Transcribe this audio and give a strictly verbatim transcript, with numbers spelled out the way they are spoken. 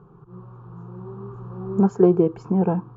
наследие песняры